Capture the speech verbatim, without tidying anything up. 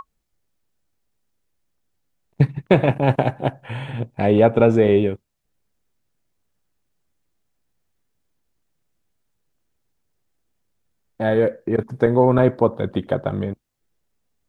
Ahí atrás de ellos. Ah, yo, yo te tengo una hipotética también.